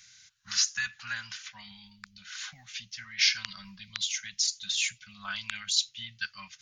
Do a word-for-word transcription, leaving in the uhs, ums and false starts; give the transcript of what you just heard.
The step length from the fourth iteration on demonstrates the superliner speed of